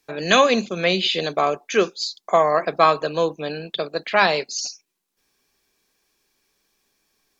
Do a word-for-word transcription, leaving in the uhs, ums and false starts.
have no information about troops or about the movement of the tribes.